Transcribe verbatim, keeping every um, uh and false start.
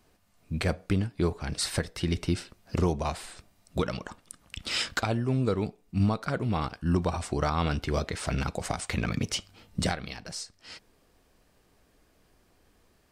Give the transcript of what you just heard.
gabbina yookaanis fertilitiif roobaaf godhamudha. Qaalluun garuu maqaadhuma luba hafuuraa amantii waaqeffannaa qofaaf kenname miti. Jaarmiyaadhas.